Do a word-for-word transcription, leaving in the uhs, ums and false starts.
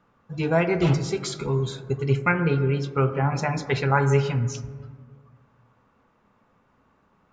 Divided into six schools with different degrees programs and specializations.